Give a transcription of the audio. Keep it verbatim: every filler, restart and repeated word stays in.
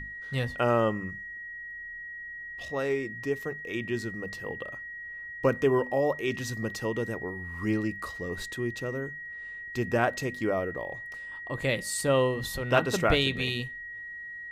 yes, um, play different ages of Matilda, but they were all ages of Matilda that were really close to each other. Did that take you out at all? Okay, so so not the baby, me.